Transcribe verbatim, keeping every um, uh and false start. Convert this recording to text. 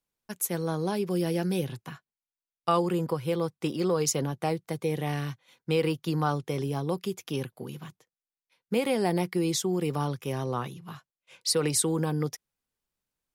katsella laivoja ja merta. Aurinko helotti iloisena täyttä terää, meri kimalteli ja lokit kirkuivat. Merellä näkyi suuri valkea laiva. Se oli suunnannut